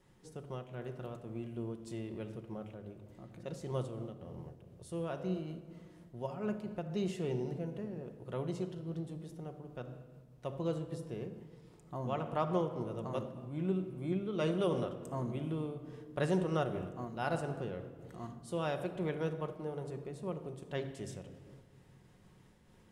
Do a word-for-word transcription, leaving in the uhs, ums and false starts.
తోటి మాట్లాడి తర్వాత వీళ్ళు వచ్చి వీళ్ళతో మాట్లాడి సరే సినిమా చూడండి అంటాం అనమాట. సో అది వాళ్ళకి పెద్ద ఇష్యూ అయింది. ఎందుకంటే ఒక రౌడీ షీటర్ గురించి చూపిస్తున్నప్పుడు పెద్ద తప్పుగా చూపిస్తే వాళ్ళ ప్రాబ్లం అవుతుంది కదా. బట్ వీళ్ళు వీళ్ళు లైవ్లో ఉన్నారు, వీళ్ళు ప్రజెంట్ ఉన్నారు, వీళ్ళు లారా చనిపోయాడు. సో ఆ ఎఫెక్ట్ వీళ్ళ మీద పడుతుందేమో అని చెప్పేసి వాళ్ళు కొంచెం టైట్ చేశారు.